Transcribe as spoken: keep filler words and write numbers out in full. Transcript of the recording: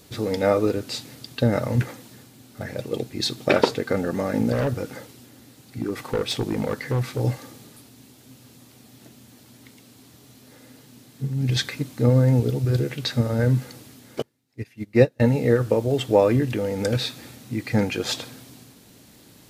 easily now that it's down. I had a little piece of plastic under mine there, but you of course will be more careful. And just keep going a little bit at a time. If you get any air bubbles while you're doing this, you can just